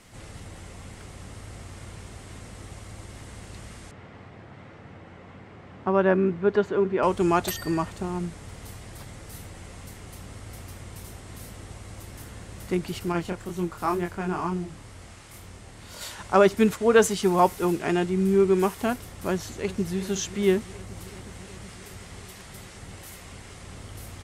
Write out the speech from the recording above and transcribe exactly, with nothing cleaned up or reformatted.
Aber dann wird das irgendwie automatisch gemacht haben. Denke ich mal. Ich habe für so einen Kram ja keine Ahnung. Aber ich bin froh, dass sich überhaupt irgendeiner die Mühe gemacht hat, weil es ist echt ein süßes Spiel.